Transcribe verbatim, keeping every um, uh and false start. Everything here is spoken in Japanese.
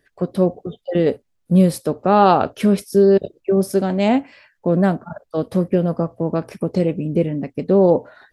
こう投稿してるニュースとか、教室、様子がね、こうなんか、あと東京の学校が結構テレビに出るんだけど、